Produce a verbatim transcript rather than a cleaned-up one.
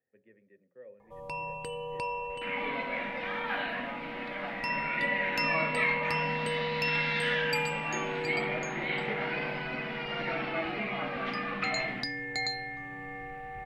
but giving didn't grow, and we didn't see that.